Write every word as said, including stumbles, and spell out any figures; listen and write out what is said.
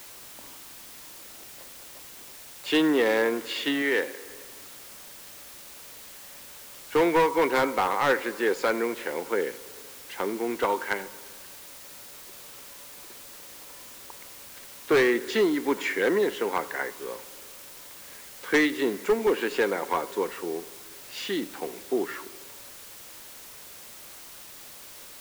今年七月，中国共产党二十届三中全会成功召开，对进一步全面深化改革、推进中国式现代化作出系统部署。